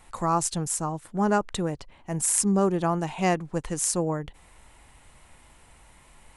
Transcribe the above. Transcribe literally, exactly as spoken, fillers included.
crossed himself, went up to it, and smote it on the head with his sword.